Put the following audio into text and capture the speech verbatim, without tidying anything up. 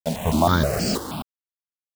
and for miles.